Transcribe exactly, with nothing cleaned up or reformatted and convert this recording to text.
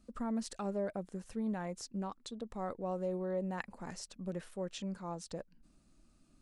He promised other of the three knights not to depart while they were in that quest, but if fortune caused it.